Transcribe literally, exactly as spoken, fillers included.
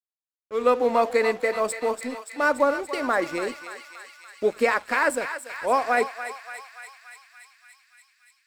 O lobo mau querendo pegar os porquinhos, mas agora não tem mais jeito. Porque a casa, ó, ó,